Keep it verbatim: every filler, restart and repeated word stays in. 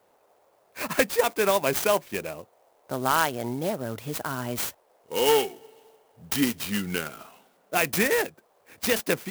I chopped it all myself, you know. The lion narrowed his eyes. Oh, did you now? I did. Just a few